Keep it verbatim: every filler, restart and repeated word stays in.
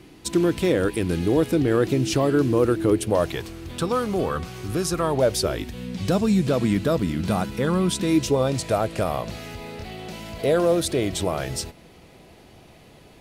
customer care in the North American charter motor coach market. To learn more, visit our website, w w w dot aero stage lines dot com. Aero Stage Lines.